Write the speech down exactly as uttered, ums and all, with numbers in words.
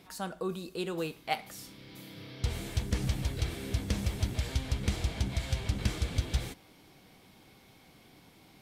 on O D eight oh eight X.